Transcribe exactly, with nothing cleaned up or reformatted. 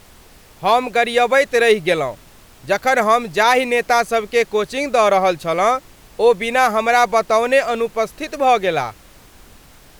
हम गरिअबैत रहि गेलहुँ जखन हम जाहि नेतासभकेँ कोचिंग दऽ रहल छलहुँ ओ बिना हमरा बतौने अनुपस्थित भऽ गेलाह।